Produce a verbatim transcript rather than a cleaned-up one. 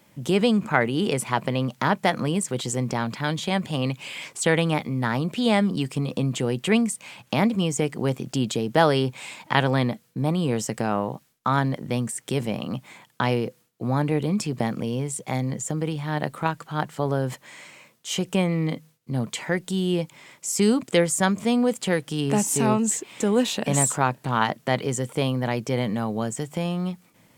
Giving Party is happening at Bentley's, which is in downtown Champaign. Starting at nine p.m., you can enjoy drinks and music with D J Belly. Adeline, many years ago on Thanksgiving, I wandered into Bentley's and somebody had a crock pot full of chicken, no, turkey soup. There's something with turkey that soup sounds delicious in a crock pot that is a thing that I didn't know was a thing.